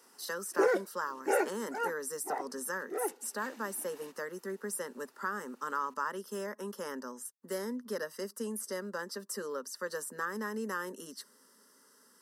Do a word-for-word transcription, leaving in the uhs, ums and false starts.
show-stopping flowers, and irresistible desserts. Start by saving thirty-three percent with Prime on all body care and candles. Then get a fifteen-stem bunch of tulips for just nine ninety-nine each.